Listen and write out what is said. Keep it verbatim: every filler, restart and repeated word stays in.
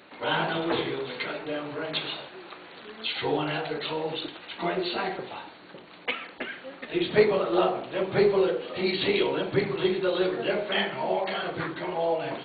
Riding over hills, cutting down branches, throwing out their clothes. It's a great sacrifice. These people that love him, them people that he's healed, them people he's delivered, their family, all kinds of people come on out.